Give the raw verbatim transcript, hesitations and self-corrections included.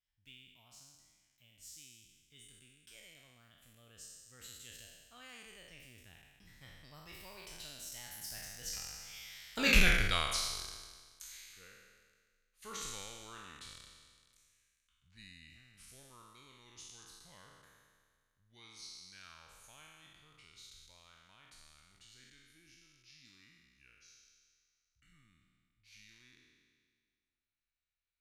B, awesome, and C is the beginning of a lineup from Lotus versus just a, oh yeah, you did that thing a few years back. Well, before we touch on the stats and specs of this car, let me connect the dots for you. Okay. First of all, we're in Utah. The former Miller Motorsports Park was now finally purchased by My Time, which is a division of Geely. Yes. Geely